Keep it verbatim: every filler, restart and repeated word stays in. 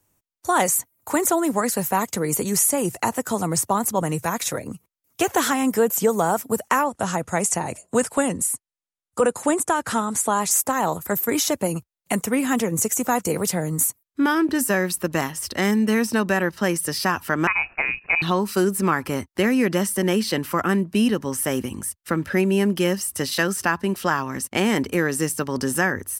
Plus, Quince only works with factories that use safe, ethical, and responsible manufacturing. Get the high-end goods you'll love without the high price tag with Quince. Go to quince.com slash style for free shipping and three sixty-five day returns. Mom deserves the best, and there's no better place to shop for mom. Whole Foods Market. They're your destination for unbeatable savings, from premium gifts to show-stopping flowers and irresistible desserts.